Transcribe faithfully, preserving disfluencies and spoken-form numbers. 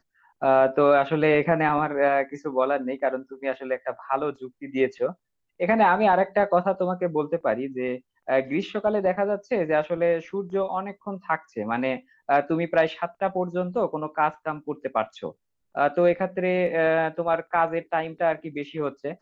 আহ, তো আসলে এখানে আমার আহ, কিছু বলার নেই, কারণ তুমি আসলে একটা ভালো যুক্তি দিয়েছো। এখানে আমি আরেকটা কথা তোমাকে বলতে পারি যে আহ, গ্রীষ্মকালে দেখা যাচ্ছে যে আসলে সূর্য অনেকক্ষণ থাকছে, মানে আহ, তুমি প্রায় সাতটা পর্যন্ত কোনো কাজ কাম করতে পারছো। আহ, তো এক্ষেত্রে আহ, তোমার কাজের টাইমটা আর কি বেশি হচ্ছে।